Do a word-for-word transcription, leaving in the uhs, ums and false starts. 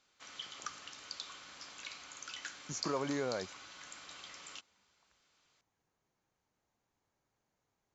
Исправляй.